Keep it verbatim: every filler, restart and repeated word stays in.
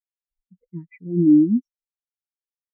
its actual means.